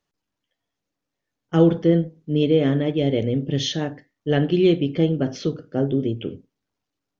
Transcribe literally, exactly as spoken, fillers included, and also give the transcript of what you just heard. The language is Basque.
Aurten nire anaiaren enpresak langile bikain batzuk galdu ditu.